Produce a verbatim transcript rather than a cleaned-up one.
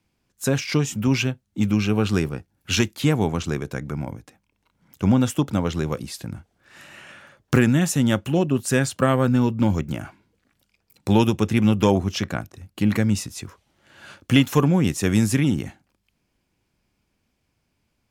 Це щось дуже і дуже важливе, життєво важливе, так би мовити. Тому наступна важлива істина. Принесення плоду – це справа не одного дня. Плоду потрібно довго чекати, кілька місяців. Плід формується, він зріє.